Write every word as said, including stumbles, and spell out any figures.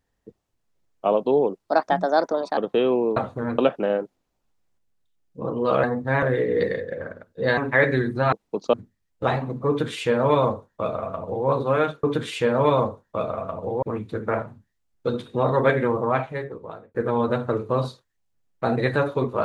على طول. ورحت اعتذرت ومش عارف ايه وصلحنا يعني. والله يعني هاي، يعني الحاجات دي بتزعل. وتص- الواحد من كتر الشقاوة ف- وهو صغير، كتر الشقاوة ف- وهو كنت بقى، كنت في مرة بجري ورا واحد، وبعد كده هو دخل الفصل، بعد كده أدخل